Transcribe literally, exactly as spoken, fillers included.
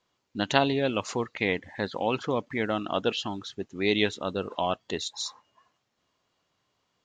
Natalia Lafourcade has also appeared on other songs with various other artists.